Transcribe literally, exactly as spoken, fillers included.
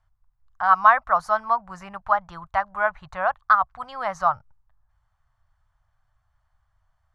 আমাৰ প্ৰজন্মক বুজি নোপোৱা দেউতাকবোৰৰ ভিতৰত আপুনিও এজন।